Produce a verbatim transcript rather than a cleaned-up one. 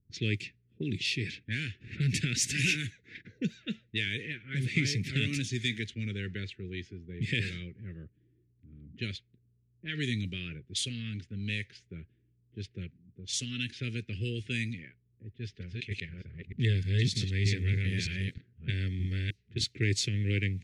It's like, holy shit. Yeah. Fantastic. yeah. I, I, Amazing I, I honestly think it's one of their best releases they've yeah. put out ever. Uh, just everything about it. The songs, the mix, the just the, the sonics of it, the whole thing. Yeah. It just does kick ass. Yeah, it's an amazing record. Yeah, um, uh, just great songwriting,